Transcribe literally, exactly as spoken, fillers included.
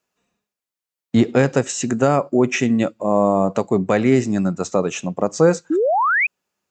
И это всегда очень э, такой болезненный достаточно процесс.